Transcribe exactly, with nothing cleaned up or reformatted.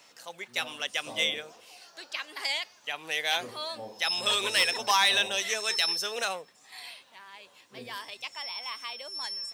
Không biết châm là châm gì đâu. Tôi châm thiệt. Châm thiệt hả? Hương. Châm hương cái này là có bay lên thôi chứ không có châm xuống đâu. Rồi, bây giờ thì chắc có lẽ là hai đứa mình